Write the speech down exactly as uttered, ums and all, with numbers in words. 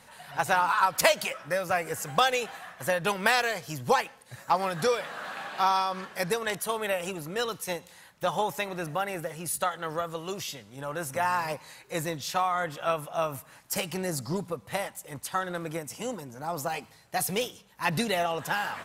I said, I'll, I'll take it. They was like, it's a bunny. I said, it don't matter. He's white. I want to do it. Um, and then when they told me that he was militant, the whole thing with this bunny is that he's starting a revolution. You know, this guy is in charge of, of taking this group of pets and turning them against humans. And I was like, that's me. I do that all the time.